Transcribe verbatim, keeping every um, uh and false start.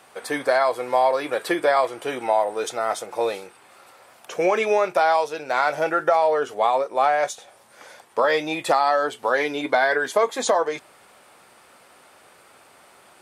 a two thousand model, even a two thousand two model, this nice and clean. twenty-one thousand nine hundred dollars while it lasts. Brand new tires, brand new batteries. Folks, this R V